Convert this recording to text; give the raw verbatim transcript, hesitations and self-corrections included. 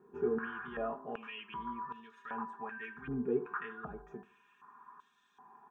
social media, or maybe even your friends when they win big, they like to